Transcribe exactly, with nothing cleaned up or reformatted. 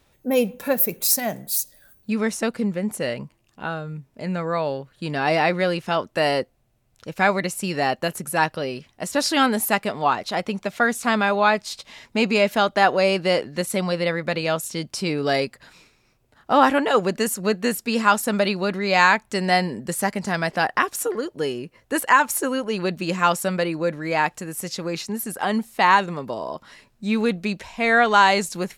made perfect sense. You were so convincing um, in the role. You know, I, I really felt that if I were to see that, that's exactly, especially on the second watch. I think the first time I watched, maybe I felt that way, that the same way that everybody else did too. Like, oh, I don't know, would this would this be how somebody would react? And then the second time I thought, absolutely. This absolutely would be how somebody would react to the situation. This is unfathomable. You would be paralyzed with